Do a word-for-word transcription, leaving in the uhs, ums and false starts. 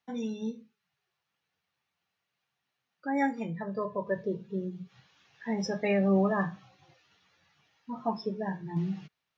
นี้ก็ยังเห็นทำตัวปกติดีใครจะไปรู้ล่ะว่าเขาคิดแบบนั้น